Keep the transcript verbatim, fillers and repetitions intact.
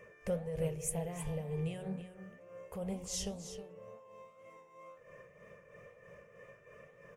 donde realizarás la unión con el yo.